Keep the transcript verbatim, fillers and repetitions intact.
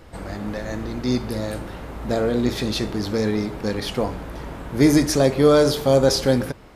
And, and indeed, uh, the relationship is very, very strong. Visits like yours further strengthen